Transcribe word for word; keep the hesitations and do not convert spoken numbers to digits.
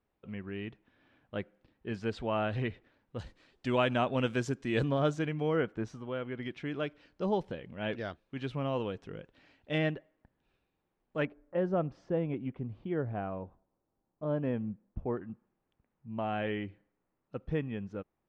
let me read. Like, is this why, do I not want to visit the in-laws anymore if this is the way I'm going to get treated? Like, the whole thing, right? Yeah. We just went all the way through it. And, like, as I'm saying it, you can hear how unimportant my opinions of